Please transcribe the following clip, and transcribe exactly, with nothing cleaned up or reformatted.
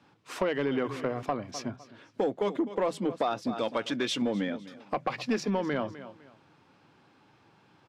Foi a Galileu que foi à falência. Bom, qual que é o próximo passo, então, a partir deste momento? A partir desse momento,